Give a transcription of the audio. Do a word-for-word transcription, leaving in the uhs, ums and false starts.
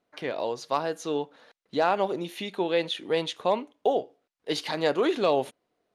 kacke aus. War halt so, ja, noch in die FICO-Range Range kommen. Oh, ich kann ja durchlaufen.